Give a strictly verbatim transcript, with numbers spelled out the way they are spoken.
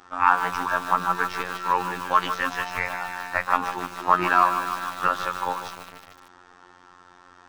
I'll let you have one hundred shares for only forty cents a share. That comes to forty dollars, plus of course.